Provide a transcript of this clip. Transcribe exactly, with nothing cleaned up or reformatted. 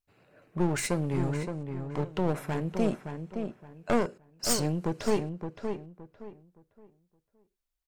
入圣流，不堕凡地；二行不退。